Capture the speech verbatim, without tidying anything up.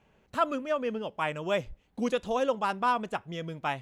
ถ้ามึงไม่เอาเมียมึงออกไปนะเว้ยกูจะโทรให้โรงพยาบาลบ้ามาจับเมียมึงไป